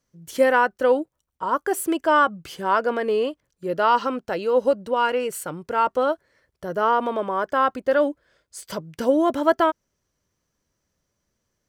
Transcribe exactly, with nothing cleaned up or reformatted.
ध्यरात्रौ आकस्मिकाभ्यागमने यदाहं तयोः द्वारे सम्प्राप तदा मम मातापितरौ स्तब्धौ अभवताम्।